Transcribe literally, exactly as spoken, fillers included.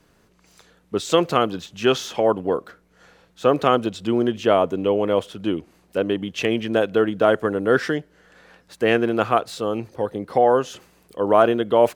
But sometimes it's just hard work. Sometimes it's doing a job that no one else to do. That may be changing that dirty diaper in the nursery, standing in the hot sun, parking cars, or riding a golf